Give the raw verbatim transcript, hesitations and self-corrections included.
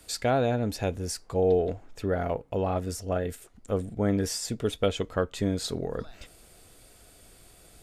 Scott Adams had this goal throughout a lot of his life of winning this super special cartoonist award.